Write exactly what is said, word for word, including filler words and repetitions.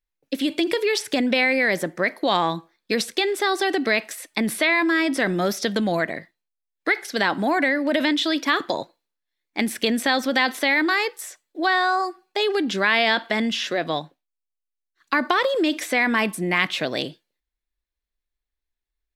If you think of your skin barrier as a brick wall, your skin cells are the bricks and ceramides are most of the mortar. Bricks without mortar would eventually topple. And skin cells without ceramides? Well, they would dry up and shrivel. Our body makes ceramides naturally.